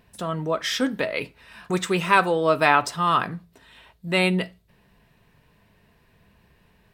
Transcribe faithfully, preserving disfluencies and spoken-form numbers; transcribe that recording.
on what should be, which we have all of our time, then